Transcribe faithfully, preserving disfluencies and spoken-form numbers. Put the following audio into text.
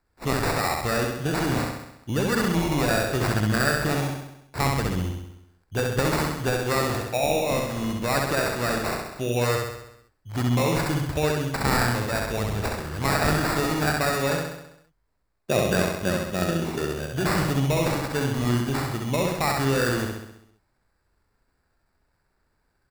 clear it up, right? This is, Liberty Media is an American company that basic, that runs all of the broadcast rights for the most important time of F one history. Am I understanding that, by the way? No, no, no, not understanding that. This is the most expensive, this is the most popular